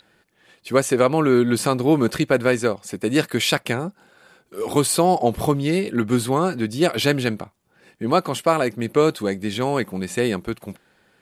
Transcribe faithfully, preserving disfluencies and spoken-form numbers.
Tu vois, c'est vraiment le, le syndrome TripAdvisor. C'est-à-dire que chacun ressent en premier le besoin de dire « j'aime, j'aime pas ». Mais moi, quand je parle avec mes potes ou avec des gens et qu'on essaye un peu de comprendre,